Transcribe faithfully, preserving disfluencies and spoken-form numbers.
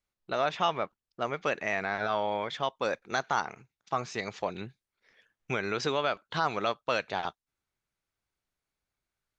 แล้วก็ชอบแบบเราไม่เปิดแอร์นะเราชอบเปิดหน้าต่างฟังเสียงฝนเหมือนรู้สึกว่าแบบถ้าเหมือนเราเปิดจาก